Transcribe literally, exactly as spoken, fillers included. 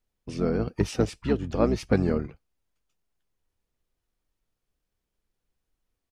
heures et s'inspire du drame espagnol.